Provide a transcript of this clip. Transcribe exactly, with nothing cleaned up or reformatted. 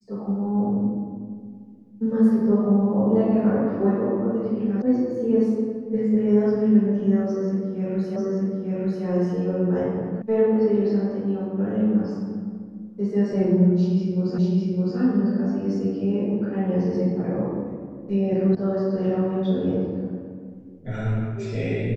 Esto como más que todo como la guerra del fuego, por decirlo así. Pues sí, es desde dos mil veintidós desde que Rusia decidió invadir Ucrania, pero pues ellos han tenido problemas desde hace muchísimos, muchísimos años, casi desde que Ucrania se separó de Rusia, todo esto de la Unión Soviética. Ok.